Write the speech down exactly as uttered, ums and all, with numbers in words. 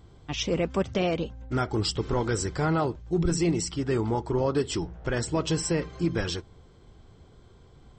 Naši reporteri. Nakon što progaze kanal, u brzini skidaju mokru odeću, presloče se i beže.